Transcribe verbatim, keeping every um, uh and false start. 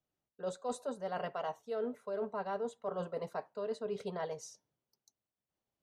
Los costos de la reparación fueron pagados por los benefactores originales.